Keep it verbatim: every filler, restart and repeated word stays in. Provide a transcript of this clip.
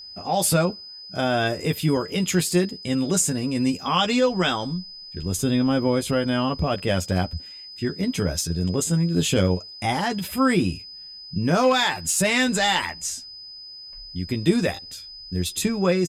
Also, uh, if you are interested in listening in the audio realm, if you're listening to my voice right now on a podcast app, if you're interested in listening to the show ad-free, no ads, sans ads, you can do that. There's two ways